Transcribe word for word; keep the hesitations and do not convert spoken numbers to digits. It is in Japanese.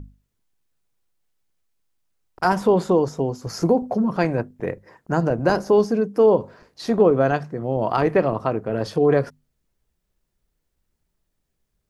あ、そうそうそうそう、すごく細かいんだって。なんだ、だ、そうすると、主語を言わなくても相手がわかるから省略